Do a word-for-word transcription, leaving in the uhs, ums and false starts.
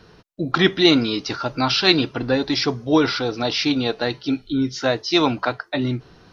Укрепление этих отношений придает еще большее значение таким инициативам, как Олимпиада.